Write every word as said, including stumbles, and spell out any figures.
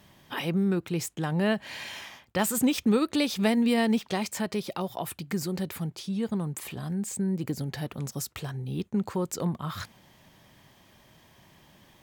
bleiben, möglichst lange. Das ist nicht möglich, wenn wir nicht gleichzeitig auch auf die Gesundheit von Tieren und Pflanzen, die Gesundheit unseres Planeten kurzum achten.